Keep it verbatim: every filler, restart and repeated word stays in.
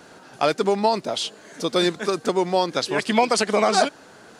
Ale to był montaż. To, to, nie, to, to był montaż. Jaki montaż jak to nasz?